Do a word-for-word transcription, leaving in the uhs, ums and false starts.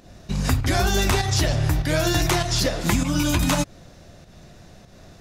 Girl, look at ya, girl, look at ya. You look like